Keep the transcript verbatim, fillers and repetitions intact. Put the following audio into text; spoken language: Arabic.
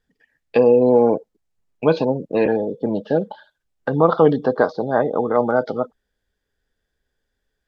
آه، مثلا آه، كمثال، المراقبة للذكاء الصناعي أو العملات الرقمية